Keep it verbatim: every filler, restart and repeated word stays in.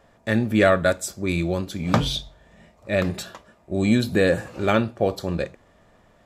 N V R that we want to use, and we'll use the LAN port on the